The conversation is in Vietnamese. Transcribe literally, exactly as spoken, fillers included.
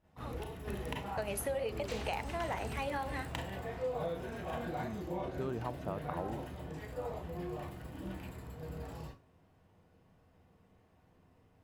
Còn ngày xưa thì cái tình cảm đó lại hay hơn ha. Ngày xưa thì không sợ tậu.